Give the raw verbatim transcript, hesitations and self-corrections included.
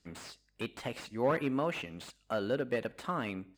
it takes your emotions a little bit of time